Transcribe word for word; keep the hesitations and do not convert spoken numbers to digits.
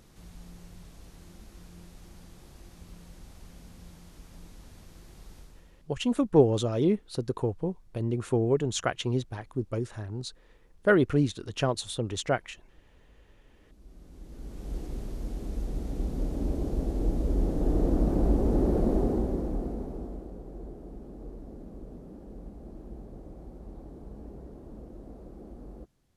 "Watching for boars, are you?" said the corporal, bending forward and scratching his back with both hands, very pleased at the chance of some distraction.